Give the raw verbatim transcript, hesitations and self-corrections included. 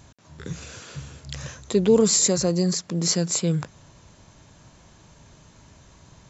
ты дура сейчас одиннадцать пятьдесят семь